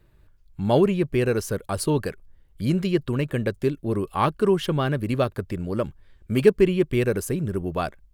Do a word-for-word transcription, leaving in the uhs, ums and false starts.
மௌரியப் பேரரசர் அசோகர் இந்தியத் துணைக் கண்டத்தில் ஒரு ஆக்ரோஷமான விரிவாக்கத்தின் மூலம் மிகப்பெரிய பேரரசை நிறுவுவார்.